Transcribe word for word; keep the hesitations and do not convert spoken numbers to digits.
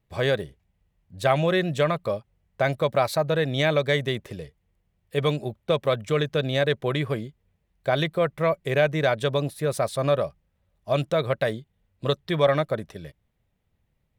ଭୟରେ, ଜାମୋରିନ୍ ଜଣକ ତାଙ୍କ ପ୍ରାସାଦରେ ନିଆଁ ଲଗାଇ ଦେଇଥିଲେ ଏବଂ ଉକ୍ତ ପ୍ରଜ୍ୱଳିତ ନିଆଁରେ ପୋଡ଼ି ହୋଇ କାଲିକଟ୍‌ର ଏରାଦୀ ରାଜବଂଶୀୟ ଶାସନର ଅନ୍ତ ଘଟାଇ ମୃତ୍ୟୁବରଣ କରିଥିଲେ ।